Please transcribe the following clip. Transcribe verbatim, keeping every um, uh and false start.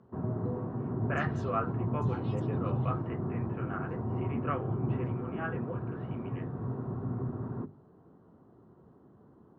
Presso altri popoli dell'Europa settentrionale si ritrova un cerimoniale molto simile.